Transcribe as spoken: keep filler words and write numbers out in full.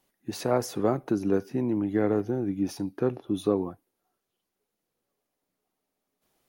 Yesɛa sebɛa n tezlatin yemgaraden deg yisental d uẓawan.